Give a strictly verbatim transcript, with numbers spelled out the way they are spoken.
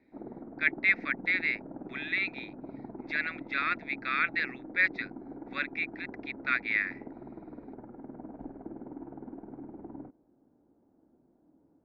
कट्टे फट्टे दे बुल्लें गी जन्मजात विकार दे रूपै च वर्गीकृत किया गया है।